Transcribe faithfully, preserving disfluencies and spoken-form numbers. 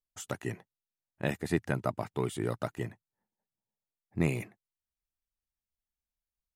jostakin. Ehkä sitten tapahtuisi jotakin. Niin.